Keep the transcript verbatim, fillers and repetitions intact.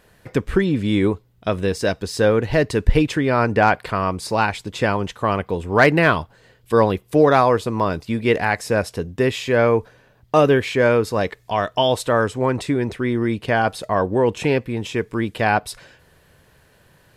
The preview of this episode, head to patreon.com slash the Challenge Chronicles right now. For only four dollars a month, you get access to this show, other shows like our All-Stars one, two, and three recaps, our World Championship recaps,